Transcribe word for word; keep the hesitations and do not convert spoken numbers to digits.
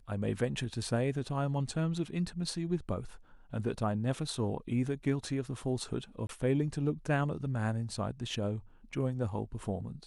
I may venture to say that I am on terms of intimacy with both, and that I never saw either guilty of the falsehood of failing to look down at the man inside the show during the whole performance.